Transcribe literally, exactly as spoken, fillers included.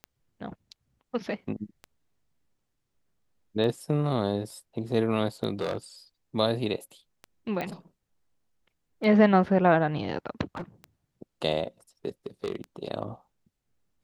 No, no sé. Este no es, tiene que ser uno de estos dos. Voy a decir este. Bueno, ese no sé la verdad ni idea tampoco. Que es este Fairy Tail.